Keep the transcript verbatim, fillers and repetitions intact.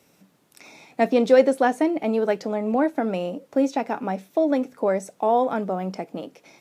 Now, if you enjoyed this lesson and you would like to learn more from me, please check out my full-length course, all on bowing technique.